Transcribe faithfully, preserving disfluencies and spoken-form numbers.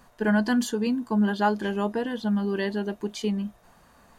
però no tan sovint com les altres òperes de maduresa de Puccini.